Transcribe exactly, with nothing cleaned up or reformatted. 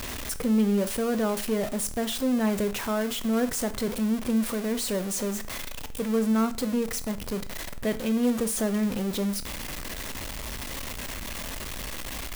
Committee of Philadelphia especially neither charged nor accepted anything for their services, it was not to be expected that any of the Southern agents